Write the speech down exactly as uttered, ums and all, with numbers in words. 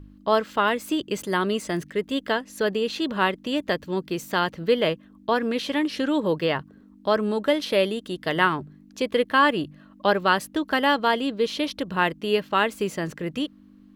और फ़ारसी इस्लामी संस्कृति का स्वदेशी भारतीय तत्वों के साथ विलय और मिश्रण शुरू हो गया और मुगल शैली की कलाओं, चित्रकारी और वास्तुकला वाली विशिष्ट भारतीय फ़ारसी संस्कृति